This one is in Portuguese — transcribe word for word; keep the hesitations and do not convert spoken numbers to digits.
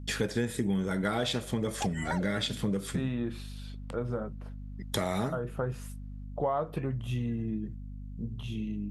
Fica trinta segundos. Agacha, afunda, afunda. Agacha, afunda, afunda. Isso, exato. Tá. Aí faz quatro de... de